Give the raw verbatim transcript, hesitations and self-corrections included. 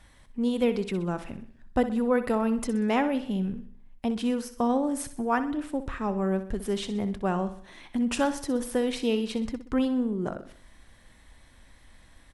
Neither did you love him, but you were going to marry him and use all his wonderful power of position and wealth and trust to association to bring love.